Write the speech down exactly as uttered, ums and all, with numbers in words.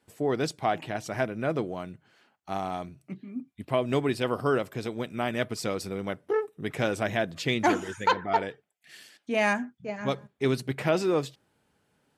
Before this podcast, I had another one. Um, mm-hmm. You probably nobody's ever heard of because it went nine episodes and then we went because I had to change everything about it. Yeah, yeah. But it was because of those